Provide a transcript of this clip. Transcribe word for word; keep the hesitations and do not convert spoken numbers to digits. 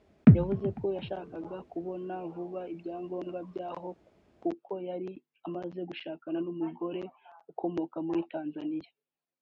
yavuze ko yashakaga kubona vuba ibyangombwa by'aho kuko yari amaze gushakana n'umugore ukomoka muri Tanzania